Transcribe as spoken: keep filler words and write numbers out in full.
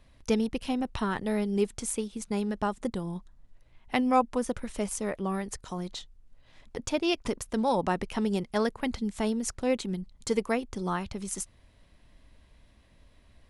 Demi became a partner and lived to see his name above the door, and Rob was a professor at Lawrence College. But Teddy eclipsed them all by becoming an eloquent and famous clergyman, to the great delight of his